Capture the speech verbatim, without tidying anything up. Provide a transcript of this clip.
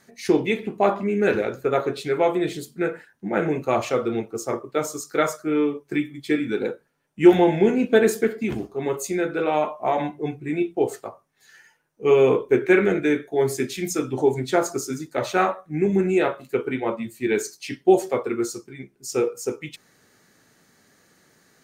și obiectul patimii mele. Adică dacă cineva vine și îmi spune nu mai mânca așa de mult că s-ar putea să-ți crească trigliceridele, eu mă mâni pe respectivul, că mă ține de la a împlini pofta. Pe termen de consecință duhovnicească, să zic așa, nu mânia pică prima din firesc, ci pofta trebuie să, prin, să, să pice.